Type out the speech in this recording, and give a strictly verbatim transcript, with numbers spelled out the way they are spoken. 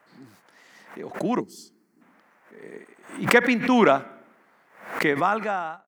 eh, oscuros. Eh, ¿Y qué pintura que valga